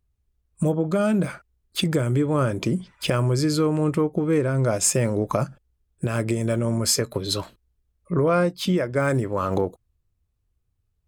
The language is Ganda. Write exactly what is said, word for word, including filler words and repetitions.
Mu Buganda kigambibwa nti kya muzizo omuntu okubeera ng'asenguka n'agenda n'omusekuzo. Lwaki yagaanibwanga okwo?